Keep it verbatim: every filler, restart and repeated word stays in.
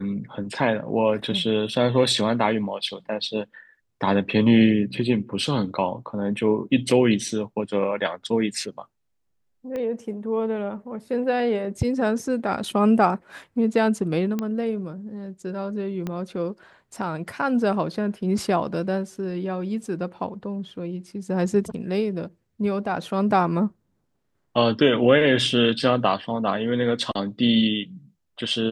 嗯，很菜的。我就嗯是虽然说喜欢打羽毛球，但是打的频率最近不是很高，可能就一周一次或者两周一次吧。那也挺多的了。我现在也经常是打双打，因为这样子没那么累嘛。嗯，知道这羽毛球场看着好像挺小的，但是要一直的跑动，所以其实还是挺累的。你有打双打吗？呃，对，我也是这样打双打，因为那个场地就是